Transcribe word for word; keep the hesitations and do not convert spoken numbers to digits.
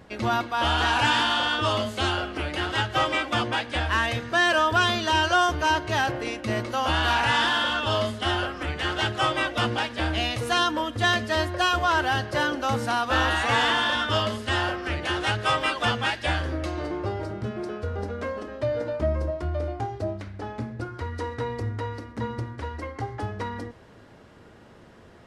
Para gozar no hay nada como guapachar. Ay, pero baila loca que a ti te toca. Para gozar no hay nada como guapachar. Esa muchacha está guarachando sabroso. Para gozar no hay nada como guapachar.